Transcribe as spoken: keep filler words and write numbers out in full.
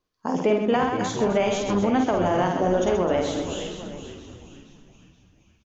El temple es cobreix amb una teulada de dos aiguavessos.